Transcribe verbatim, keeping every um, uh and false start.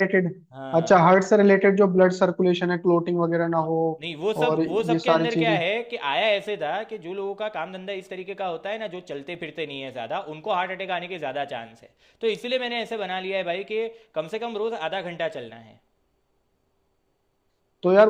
Related. अच्छा, हाँ। Heart से रिलेटेड जो ब्लड सर्कुलेशन है, क्लोटिंग वगैरह ना हो, नहीं वो सब और वो सब ये के सारी अंदर क्या चीजें। है कि आया ऐसे था कि जो लोगों का काम धंधा इस तरीके का होता है ना, जो चलते फिरते नहीं है ज्यादा, उनको हार्ट अटैक आने के ज्यादा चांस है। तो इसलिए मैंने ऐसे बना लिया है भाई कि कम से कम रोज आधा घंटा चलना है। तो यार